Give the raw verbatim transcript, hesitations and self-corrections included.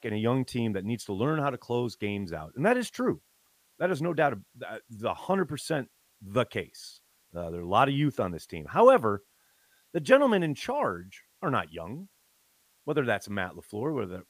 and a young team that needs to learn how to close games out. And that is true. That is no doubt the one hundred percent the case. Uh, there are a lot of youth on this team. However, the gentlemen in charge are not young, whether that's Matt LaFleur, whether